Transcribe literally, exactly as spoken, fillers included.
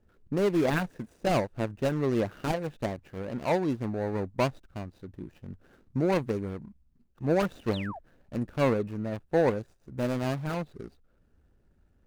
may the ass itself have generally a higher stature and always a more robust constitution, more vigor, more strength and courage in their forests than in our houses.